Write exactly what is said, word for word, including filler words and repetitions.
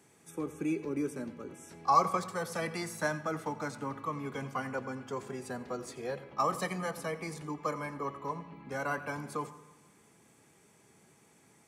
for free audio samples. Our first website is sample focus dot com. You can find a bunch of free samples here. Our second website is looperman dot com. There are tons of